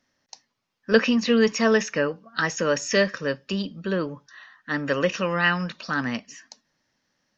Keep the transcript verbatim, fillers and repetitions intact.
Looking through the telescope, I saw a circle of deep blue and the little round planets.